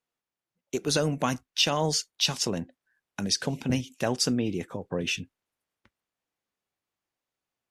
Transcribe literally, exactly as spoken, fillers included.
It was owned by Charles Chatelain and his company Delta Media Corporation.